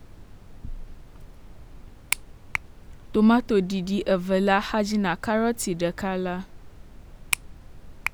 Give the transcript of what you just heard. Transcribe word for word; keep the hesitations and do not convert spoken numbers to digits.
Tomato ɖiɖi eve le axadzi na karɔti ɖeka la.